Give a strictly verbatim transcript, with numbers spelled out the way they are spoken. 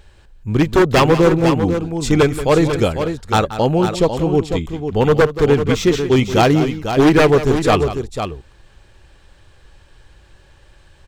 মৃত দামোদর মুর্মু ছিলেন forest guard আর অমল চক্রবর্তী বন দপ্তরের বিশেষ ওই গাড়ি ঐরাবতের চালক।